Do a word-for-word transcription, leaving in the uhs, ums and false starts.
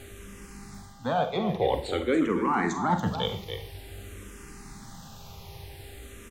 Their imports are going to rise rapidly.